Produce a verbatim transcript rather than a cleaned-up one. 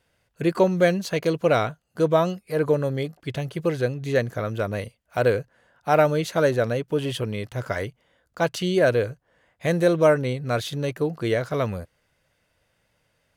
Recumbent साइखेलफोरा गोबां ergonomic बिथांखिफोरजों design खालामजानाय आरो आरामै सालायजानाय पजिसननि थाखाय काठी आरो हेंडेलबारनि नारसिननायखौ गैया खालामो।